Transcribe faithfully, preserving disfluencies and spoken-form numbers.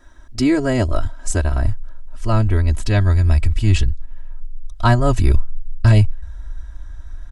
"Dear Layla," said I, floundering and stammering in my confusion, "I love you. I—"